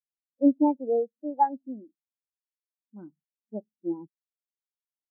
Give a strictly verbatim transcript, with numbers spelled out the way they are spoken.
伊听一个细钢器，嘛，足惊。